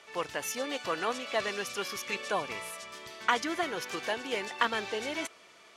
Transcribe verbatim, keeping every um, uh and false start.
aportación económica de nuestros suscriptores. Ayúdanos tú también a mantener este